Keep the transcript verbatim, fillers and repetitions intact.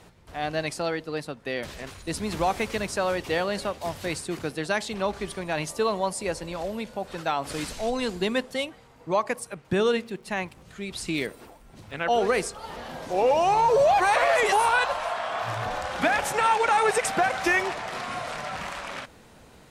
and then accelerate the lane swap there. And this means Rocket can accelerate their lane swap on phase two, because there's actually no creeps going down. He's still on one C S, and he only poked them down. So he's only limiting Rocket's ability to tank creeps here. And I oh, Raze. Oh, Raze! What? That's not what I was expecting!